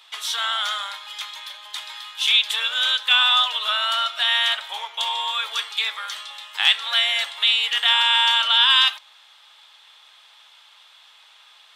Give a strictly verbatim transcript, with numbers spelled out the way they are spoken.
Son, she took all the love that a poor boy would give her and left me to die like